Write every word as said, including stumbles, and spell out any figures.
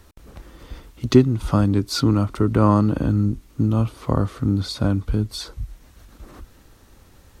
He didn't find it soon after dawn and not far from the sand pits.